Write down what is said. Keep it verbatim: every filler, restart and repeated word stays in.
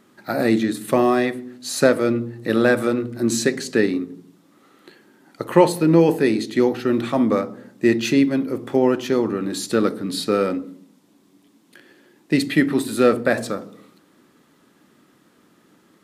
at ages five, seven, eleven and sixteen. Across the North East, Yorkshire and Humber, the achievement of poorer children is still a concern. These pupils deserve better.